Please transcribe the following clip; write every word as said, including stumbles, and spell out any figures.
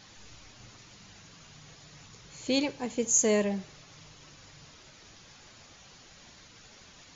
фильм офицеры